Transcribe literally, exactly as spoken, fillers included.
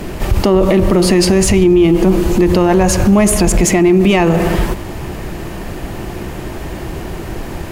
todo el proceso de seguimiento de todas las muestras que se han enviado